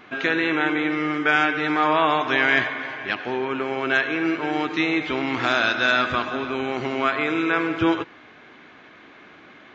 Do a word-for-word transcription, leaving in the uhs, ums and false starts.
الكلم من بعد مواضعه يقولون إن أوتيتم هذا فخذوه وإن لم تؤتوا